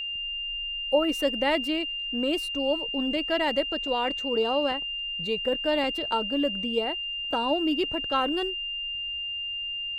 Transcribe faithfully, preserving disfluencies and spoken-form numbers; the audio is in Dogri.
होई सकदा ऐ जे में स्टोव उं'दे घरै दे पचोआड़ छोड़ेआ होऐ। जेकर घरै च अग्ग लगदी ऐ तां ओह् मिगी फटकारङन।